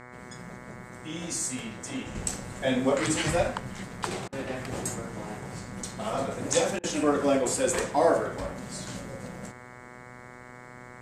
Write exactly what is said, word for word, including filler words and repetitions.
E C D. And what reason is that? The definition of vertical angles. Ah, but the definition of vertical angles says they are vertical angles.